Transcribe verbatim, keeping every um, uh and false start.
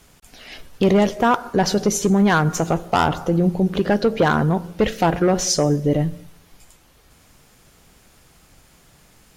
In realtà la sua testimonianza fa parte di un complicato piano per farlo assolvere.